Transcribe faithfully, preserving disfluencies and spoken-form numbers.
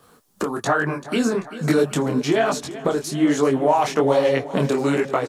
The retardant isn't good to ingest, but it's usually washed away and diluted by